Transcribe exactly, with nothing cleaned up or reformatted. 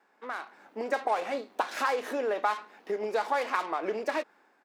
อ่ะมึงจะปล่อยให้ตะไคร่ขึ้นเลยปะถึงมึงจะค่อยทำอ่ะหรือมึงจะให้